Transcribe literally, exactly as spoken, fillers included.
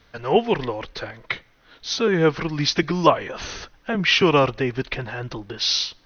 An Overlord tank? So you have released a Goliath. I'm sure our David can handle this.